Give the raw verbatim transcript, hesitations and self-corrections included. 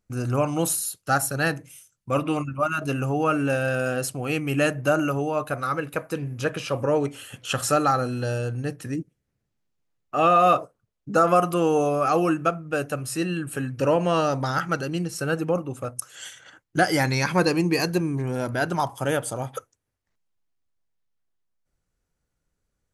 ده اللي هو النص بتاع السنة دي. برضو الولد اللي هو اللي اسمه ايه ميلاد ده، اللي هو كان عامل كابتن جاك الشبراوي، الشخصية اللي على ال- النت دي. اه اه. ده برضو اول باب تمثيل في الدراما مع احمد امين السنة دي برضو. ف لا يعني احمد امين بيقدم بيقدم عبقرية بصراحة.